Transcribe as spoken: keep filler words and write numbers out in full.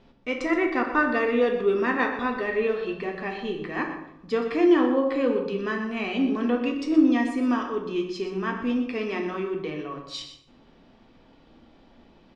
E tarik apar gariyo dwe mar apar gariyo higa ka higa, Jo-Kenya wuok e udi mang'eny mondo gitim nyasi ma odiechieng' ma piny Kenya noyude loch.